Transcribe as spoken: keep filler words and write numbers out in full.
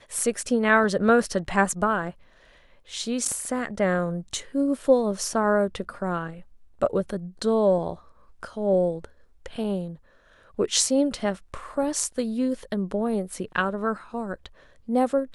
Sixteen hours at most had passed by. She sat down, too full of sorrow to cry, but with a dull, cold pain, which seemed to have pressed the youth and buoyancy out of her heart, never